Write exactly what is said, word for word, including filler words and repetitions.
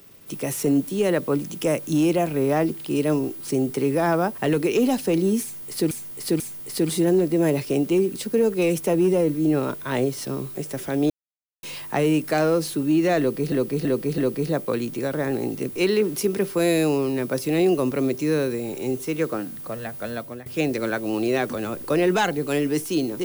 Sentía la política y era real, que era un, se entregaba a lo que era feliz sur, sur, solucionando el tema de la gente. Yo creo que esta vida él vino a, a eso, esta familia ha dedicado su vida a lo que es lo que es lo que es lo que es la política realmente. Él siempre fue un apasionado y un comprometido de, en serio con, con, la, con, la, con la gente, con la comunidad, con, con el barrio, con el vecino.